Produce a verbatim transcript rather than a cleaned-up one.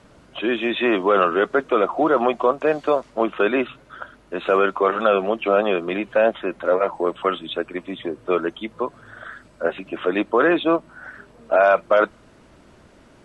Sí, sí, sí. Bueno, respecto a la Jura, muy contento, muy feliz de haber coronado muchos años de militancia, de trabajo, esfuerzo y sacrificio de todo el equipo. Así que feliz por eso. A part